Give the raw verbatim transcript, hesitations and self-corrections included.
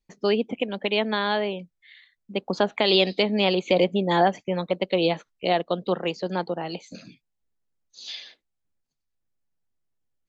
Tú dijiste que no querías nada de, de cosas calientes, ni aliciares, ni nada, sino que te querías quedar con tus rizos naturales.